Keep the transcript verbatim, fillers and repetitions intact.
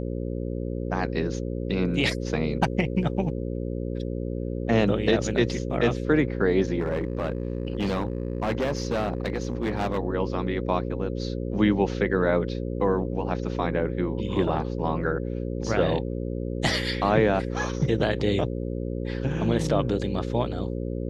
That is insane. Yeah, I know. And oh, yeah, it's it's it's off. pretty crazy, right? But you know, I guess uh, I guess if we have a real zombie apocalypse, we will figure out, or we'll have to find out who yeah. who lasts longer. Right. So I uh, till that day, I'm gonna start building my fort now.